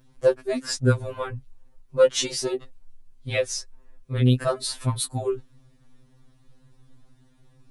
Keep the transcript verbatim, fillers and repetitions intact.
That vexed the woman, but she said, "Yes, when he comes from school."